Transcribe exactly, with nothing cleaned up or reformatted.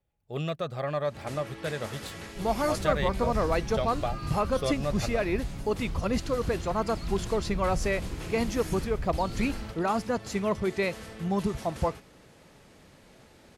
উন্নত ধরনের ধান ভিতরে রয়েছে মহারাষ্ট্রের বর্তমান রাজ্যপাল ভগৎ সিং কুশিয়ারির অতি ঘনিষ্ঠ রূপে জনাজাত পুষ্কৰ সিঙৰ আছে কেন্দ্ৰীয় প্ৰতিৰক্ষা মন্ত্ৰী ৰাজনাথ সিঙৰ সৈতে মধুৰ সম্পৰ্ক।